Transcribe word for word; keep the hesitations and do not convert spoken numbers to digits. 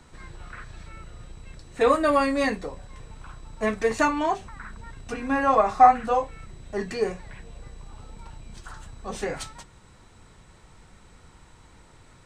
Segundo movimiento. Empezamos primero bajando el pie. O sea,